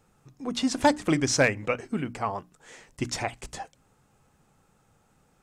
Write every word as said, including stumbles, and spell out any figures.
which is effectively the same, but Hulu can't detect